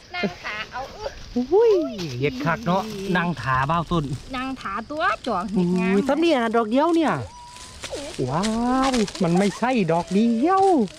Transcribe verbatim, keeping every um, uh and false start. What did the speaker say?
นั่งขาเอาอุ้ยเห็ดคักเนาะนั่งขาเบ้าต้นนั่งขาตัวจ่องงามต้นเนี่ยดอกเดียวเนี่ยว้าวมันไม่ใช่ดอกเดียว